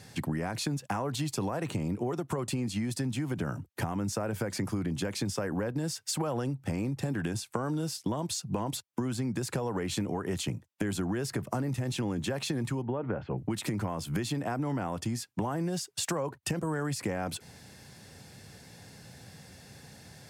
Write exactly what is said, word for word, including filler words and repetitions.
reactions, allergies to lidocaine, or the proteins used in Juvederm. Common side effects include injection site redness, swelling, pain, tenderness, firmness, lumps, bumps, bruising, discoloration, or itching. There's a risk of unintentional injection into a blood vessel, which can cause vision abnormalities, blindness, stroke, temporary scabs,